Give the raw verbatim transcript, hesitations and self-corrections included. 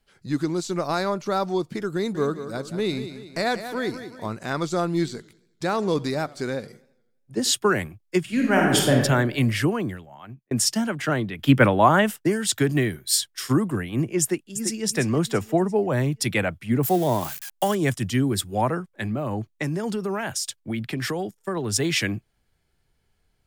You can listen to Eye on Travel with Peter Greenberg, Greenberg that's, that's me, me, ad-free on Amazon Music. Download the app today. This spring, if you'd rather spend time enjoying your lawn instead of trying to keep it alive, there's good news. TruGreen is the easiest and most affordable way to get a beautiful lawn. All you have to do is water and mow, and they'll do the rest. Weed control, fertilization,